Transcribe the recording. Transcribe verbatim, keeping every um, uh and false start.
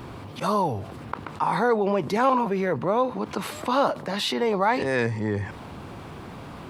Yo, I heard what went down over here, bro. What the fuck? That shit ain't right. Yeah, yeah.